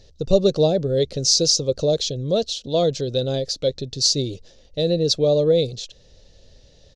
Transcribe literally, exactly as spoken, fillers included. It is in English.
The public library consists of a collection much larger than I expected to see, and it is well arranged.